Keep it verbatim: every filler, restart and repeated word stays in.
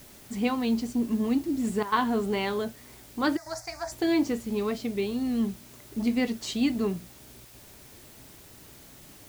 realmente, assim, muito bizarras nela. Mas eu gostei bastante, assim, eu achei bem divertido.